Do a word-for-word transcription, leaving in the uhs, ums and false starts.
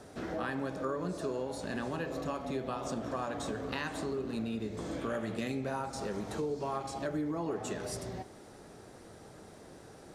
I'm with Irwin Tools, and I wanted to talk to you about some products that are absolutely needed for every gang box, every toolbox, every roller chest.